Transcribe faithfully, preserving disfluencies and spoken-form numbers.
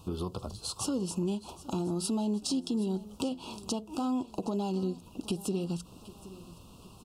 るぞって感じですか？そうですね。あのお住まいの地域によって若干行われる月齢が